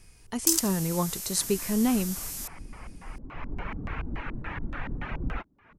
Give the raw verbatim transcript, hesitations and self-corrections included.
I think I only wanted to speak her name.